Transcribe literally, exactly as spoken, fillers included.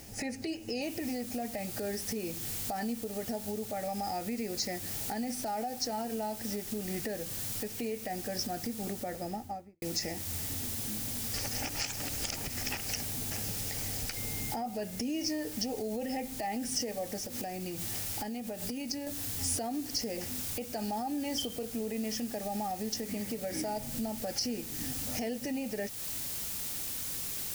અઠ્યાવીસ જેટલા ટેન્કર્સથી પાણી પુરવઠા પૂરું પાડવામાં આવી રહ્યું છે અને સાડા ચાર લાખ જેટલું લીટર અઠ્યાવીસ ટેન્કર્સમાંથી પૂરું પાડવામાં આવી રહ્યું છે. આ બધી જ જો ઓવરહેડ ટેન્ક્સ છે વોટર સપ્લાયની અને બધી જ સંપ છે એ તમામને સુપર ક્લોરિનેશન કરવામાં આવ્યું છે, કેમ કે વરસાદના પછી હેલ્થની દ્રષ્ટિએ